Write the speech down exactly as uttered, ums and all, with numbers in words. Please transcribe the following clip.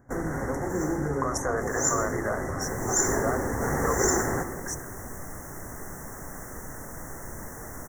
Consta de tres modalidades: movilidad, toque y mixta.